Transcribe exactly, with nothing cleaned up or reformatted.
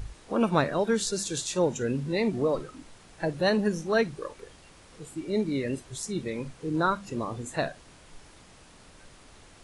One of my elder sister's children, named William, had then his leg broken, which the Indians perceiving, they knocked him on his head.